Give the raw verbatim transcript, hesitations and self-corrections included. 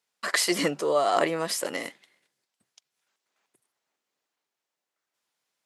アクシデントはありましたね。